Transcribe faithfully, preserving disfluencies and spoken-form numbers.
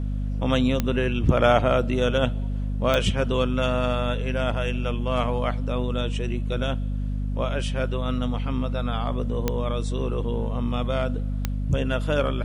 ومن يضلل فلا هادي له وأشهد أن لا إله إلا الله وحده لا شريك له وأشهد أن محمدا عبده ورسوله أما بعد فإن خير